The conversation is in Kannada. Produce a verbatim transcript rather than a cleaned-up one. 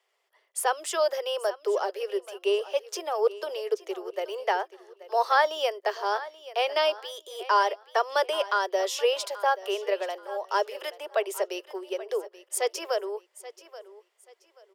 ಸಂಶೋಧನೆ ಮತ್ತು ಅಭಿವೃದ್ಧಿಗೆ ಹೆಚ್ಚಿನ ಒತ್ತು ನೀಡುತ್ತಿರುವುದರಿಂದ ಮೊಹಾಲಿಯಂತಹ ಎನ್ಐಪಿಇಆರ್ ತಮ್ಮದೇ ಆದ ಶ್ರೇಷ್ಠತಾ ಕೇಂದ್ರಗಳನ್ನು ಅಭಿವೃದ್ಧಿಪಡಿಸಬೇಕು ಎಂದು ಸಚಿವರು